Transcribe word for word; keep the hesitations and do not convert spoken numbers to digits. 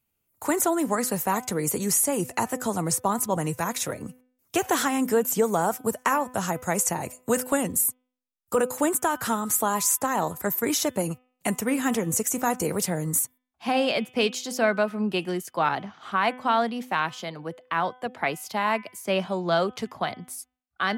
Quince only works with factories that use safe, ethical, and responsible manufacturing. Get the high-end goods you'll love without the high price tag with Quince. Go to quince.com slash style for free shipping and three sixty-five day returns. Hey, it's Paige DeSorbo from Giggly Squad. High quality fashion without the price tag. Say hello to Quince. I'm